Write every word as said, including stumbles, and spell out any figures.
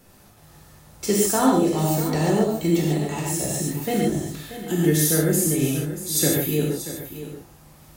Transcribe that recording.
Tiscali offered dial-up internet access in Finland under service name Surfeu.